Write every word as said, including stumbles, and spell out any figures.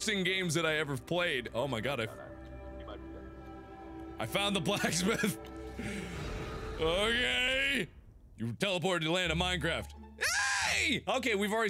games that I ever played. Oh my god, I, I found the blacksmith. Okay. You teleported to the land of Minecraft. Hey! Okay, we've already